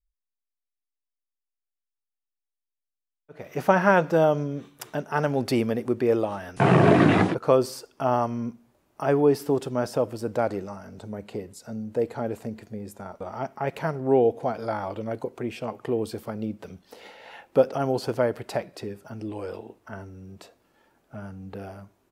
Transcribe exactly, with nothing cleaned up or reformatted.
Okay, if I had um, an animal demon, it would be a lion, because um, I always thought of myself as a daddy lion to my kids, and they kind of think of me as that. I, I can roar quite loud, and I've got pretty sharp claws if I need them, but I'm also very protective and loyal and and uh,